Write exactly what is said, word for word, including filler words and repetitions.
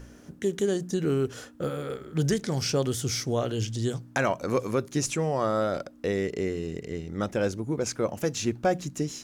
Quel, quel a été le, euh, le déclencheur de ce choix, allais-je dire? Alors, v- votre question euh, est, est, est, m'intéresse beaucoup parce que, en fait, j'ai pas quitté